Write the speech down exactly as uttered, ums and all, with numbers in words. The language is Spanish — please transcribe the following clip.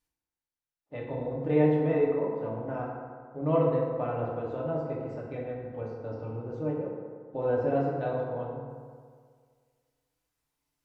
eh, como un triage médico, o sea, una, un orden para las personas que quizá tienen pues trastornos de sueño, poder ser asignados con